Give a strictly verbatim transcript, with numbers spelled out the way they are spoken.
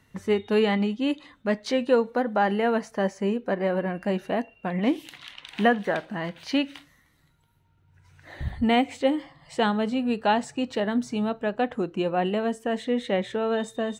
से तो यानी कि बच्चे के ऊपर बाल्यावस्था से ही पर्यावरण का इफेक्ट पड़ने लग जाता है। ठीक, नेक्स्ट है सामाजिक विकास की चरम सीमा प्रकट होती है। बाल्यावस्था से शैशवावस्था